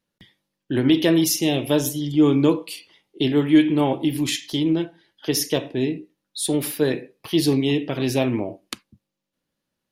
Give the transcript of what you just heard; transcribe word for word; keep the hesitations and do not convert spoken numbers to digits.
Le mécanicien Vassilionok et le lieutenant Ivouchkine, rescapés, sont faits prisonniers par les Allemands.